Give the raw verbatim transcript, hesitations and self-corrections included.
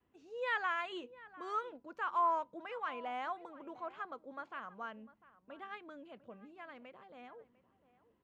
เฮียอะไรมึงกูจะออกกูไม่ไหวแล้วมึงดูเขาทำกับกูมาสามวันไม่ได้มึงเหตุผลเฮียอะไรไม่ได้แล้ว